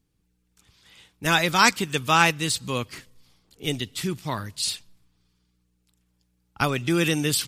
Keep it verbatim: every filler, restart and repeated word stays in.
Now, if I could divide this book into two parts, I would do it in this